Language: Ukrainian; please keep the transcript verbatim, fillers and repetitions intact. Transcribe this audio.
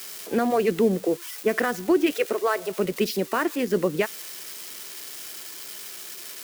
На мою думку, якраз будь-які провладні політичні партії зобов'язані